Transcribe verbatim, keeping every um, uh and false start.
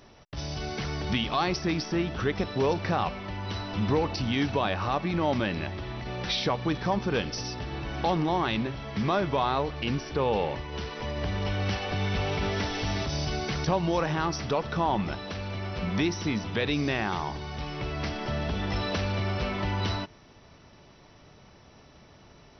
The I C C Cricket World Cup, brought to you by Harvey Norman. Shop with confidence. Online, mobile, in-store. tom waterhouse dot com. This is Betting Now.